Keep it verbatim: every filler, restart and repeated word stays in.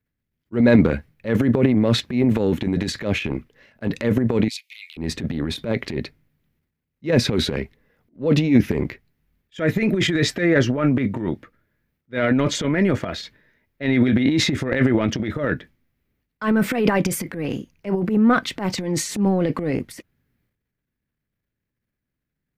Remember, everybody must be involved in the discussion, and everybody's opinion is to be respected. Yes, Jose, what do you think? So I think we should stay as one big group. There are not so many of us, and it will be easy for everyone to be heard. I'm afraid I disagree. It will be much better in smaller groups.